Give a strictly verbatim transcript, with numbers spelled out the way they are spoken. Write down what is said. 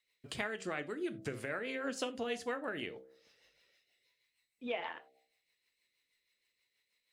carriage ride. Were you Bavaria or someplace? Where were you? Yeah.